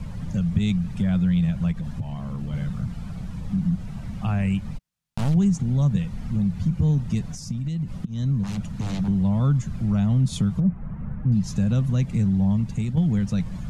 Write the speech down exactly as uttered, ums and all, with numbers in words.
a big gathering at like a bar or whatever, I always love it when people get seated in like a large round circle instead of like a long table where it's like